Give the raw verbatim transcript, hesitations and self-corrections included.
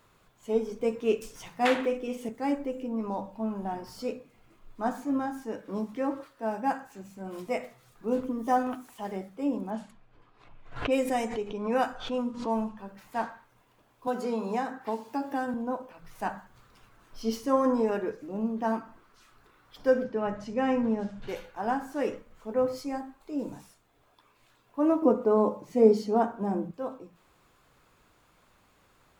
政治的、社会的、世界的にも混乱し、ますます二極化が進んで分断されています。経済的には貧困格差、個人や国家間の格差、思想による分断、人々は違いによって争い、殺し合っています。このことを聖書は何と言っていますか。